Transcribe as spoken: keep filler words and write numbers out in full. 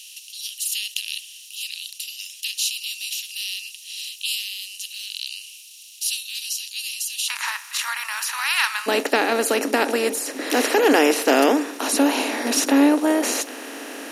said that, you know, that she knew me from then. And um, so I was like, okay, so she, she already knows who I am. And like that, I was like, that leads. That's kind of nice, though. Also a hairstylist.